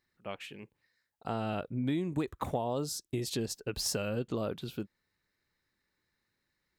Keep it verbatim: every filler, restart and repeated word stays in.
production. Uh, Moon Whip Quaz is just absurd, like just with